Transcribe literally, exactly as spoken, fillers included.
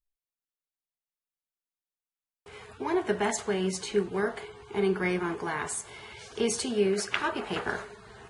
One of the best ways to work and engrave on glass is to use copy paper.